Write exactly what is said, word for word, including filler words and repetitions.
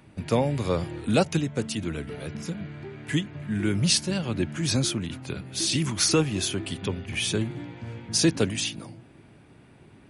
Entendre la télépathie de l'allumette, puis le mystère des plus insolites. Si vous saviez ce qui tombe du seuil, c'est hallucinant.